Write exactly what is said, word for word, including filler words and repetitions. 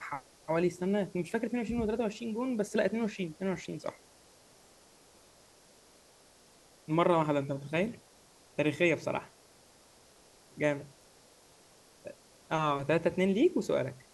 حوالي استنى مش فاكر اتنين وعشرين ولا تلاتة وعشرين جون، بس لا اتنين وعشرين اتنين وعشرين صح، مرة واحدة. انت متخيل؟ تاريخية بصراحة. جامد. اه تلاتة اتنين ليك وسؤالك.